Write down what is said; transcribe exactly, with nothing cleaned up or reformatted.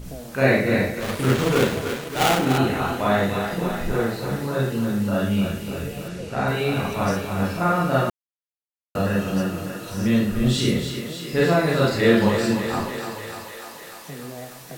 그러니까 그 딸이 아빠에게 케이크를 선물해주는다니 딸이 아빠를 사랑한다는 해주는 김민균 씨 세상에서 제일 멋진 아빠.